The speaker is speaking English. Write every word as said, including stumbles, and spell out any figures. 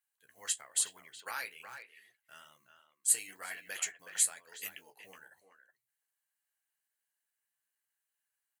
than horsepower. So when you're riding, um, say you ride a metric motorcycle into a corner,